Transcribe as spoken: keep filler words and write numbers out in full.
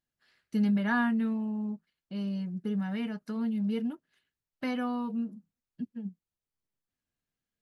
Tienen verano, eh, primavera, otoño, invierno, pero mm, ujú,